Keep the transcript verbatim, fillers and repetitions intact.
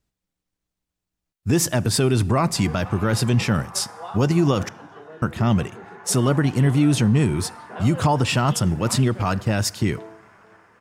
This episode is brought to you by Progressive Insurance. Whether you love or comedy, celebrity interviews, or news, you call the shots on what's in your podcast queue.